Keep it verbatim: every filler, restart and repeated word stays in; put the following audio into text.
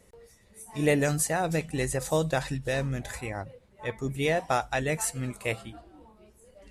Il est lancé avec les efforts d'Albert Mudrian et publié par Alex Mulcahy.